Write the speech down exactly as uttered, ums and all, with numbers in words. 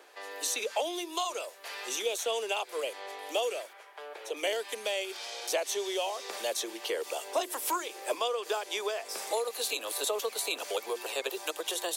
You see, only Moto is U S owned and operated. Moto. It's American-made. That's who we are, and that's who we care about. Play for free at moto dot U S. Moto Casinos, the social casino. Void where prohibited. No purchase necessary.